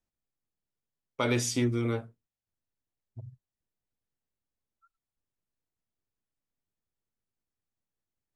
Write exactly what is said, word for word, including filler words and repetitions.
Parecido, né?